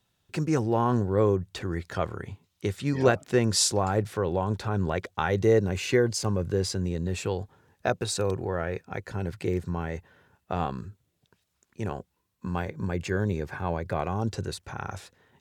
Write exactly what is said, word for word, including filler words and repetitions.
It can be a long road to recovery. If you Yeah. let things slide for a long time like I did, and I shared some of this in the initial episode where I, I kind of gave my, um, you know, my my journey of how I got onto this path.